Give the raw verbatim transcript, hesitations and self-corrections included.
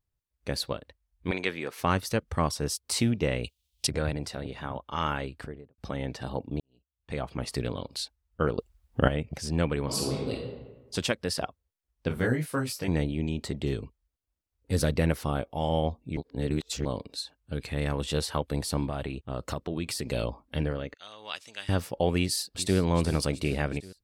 guess what? I'm going to give you a five-step process today to go ahead and tell you how I created a plan to help me pay off my student loans early, right? Because nobody wants to wait late. So check this out. The very first thing that you need to do is identify all your loans. Okay, I was just helping somebody a couple weeks ago, and they're like, oh, I think I have all these student loans. And I was like, do you have any